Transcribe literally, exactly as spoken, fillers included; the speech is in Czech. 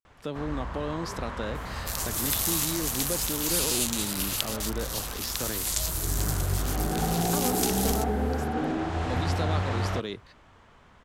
Napoleon Strateg, tak dnešní díl vůbec nebude o umění, ale bude o historii. O výstavách o historii.